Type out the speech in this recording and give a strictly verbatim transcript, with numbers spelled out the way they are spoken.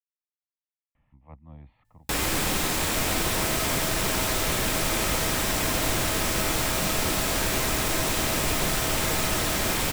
в одной из крупных...